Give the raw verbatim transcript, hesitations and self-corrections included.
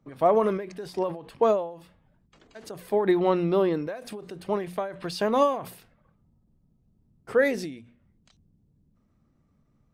If I want to make this level twelve, that's a forty-one million. That's with the twenty-five percent off. Crazy.